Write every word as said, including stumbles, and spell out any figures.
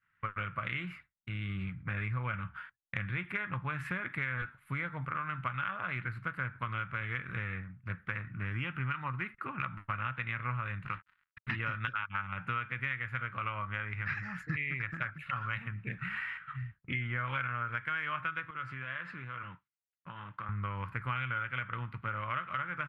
por el país y me dijo, bueno, Enrique, no puede ser que fui a comprar una empanada y resulta que cuando le, pegué, eh, le, pe- le di el primer mordisco, la empanada tenía arroz adentro. Y yo, nada, tú que tiene que ser de Colombia. Dije, "Mira, sí, exactamente". Y yo, bueno, la verdad que me dio bastante curiosidad eso y dije, bueno, cu- cuando esté con alguien, la verdad que le pregunto, pero ahora, ahora que estás